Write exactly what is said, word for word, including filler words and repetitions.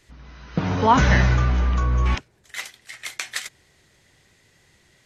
Block her.